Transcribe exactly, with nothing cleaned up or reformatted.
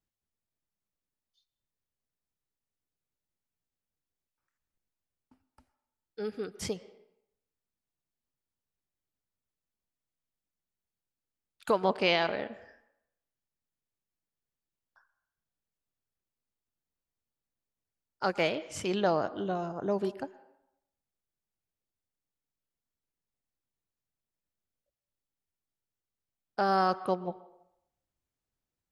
Ujú, sí. Como que, a ver. Ok, sí, lo, lo, lo ubico. Ah, como,